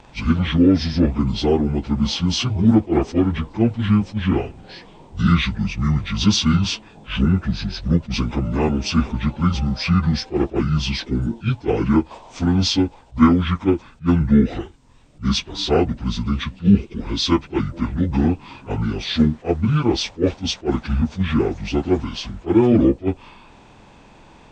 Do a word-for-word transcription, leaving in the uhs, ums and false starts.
Os religiosos organizaram uma travessia segura para fora de campos de refugiados. Desde dois mil e dezesseis, juntos os grupos encaminharam cerca de três mil sírios para países como Itália, França, Bélgica e Andorra. Mês passado, o presidente turco Recep Tayyip Erdogan ameaçou abrir as portas para que refugiados atravessem para a Europa